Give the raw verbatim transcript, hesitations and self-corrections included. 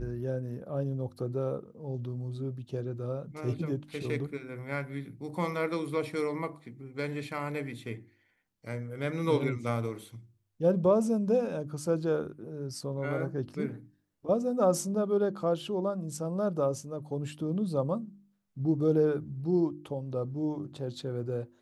Ee, yani aynı noktada olduğumuzu bir kere daha Ben teyit hocam etmiş olduk. teşekkür ederim. Yani biz- bu konularda uzlaşıyor olmak bence şahane bir şey. Yani memnun oluyorum Evet. daha doğrusu. Yani bazen de e, kısaca e, son Ha, olarak ekleyeyim. buyurun. Bazen de aslında böyle karşı olan insanlar da aslında konuştuğunuz zaman bu böyle bu tonda, bu çerçevede